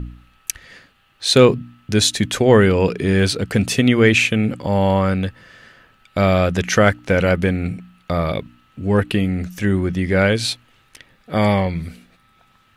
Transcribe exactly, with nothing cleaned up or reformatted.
So this tutorial is a continuation on uh, the track that I've been uh, working through with you guys. Um,